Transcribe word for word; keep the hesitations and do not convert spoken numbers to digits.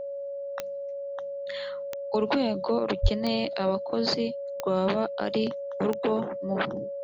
urwego rukeneye abakozi rwaba ari urwo mu